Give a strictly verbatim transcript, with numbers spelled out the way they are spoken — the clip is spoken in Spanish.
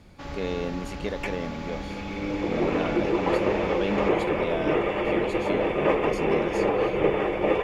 que ni siquiera creen en Dios. Lo, lo, lo vengo a estudiar filosofía, las ideas.